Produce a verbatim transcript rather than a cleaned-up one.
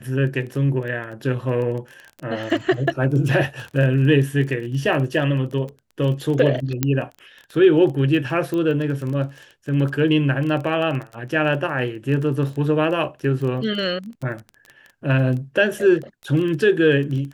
子给中国呀，最后呃孩孩子在呃瑞士给一下子降那么多，都出乎人对，的意料。所以我估计他说的那个什么什么格陵兰呐、巴拿马、加拿大，也这都是胡说八道。就是说，嗯，嗯呃，但是从这个你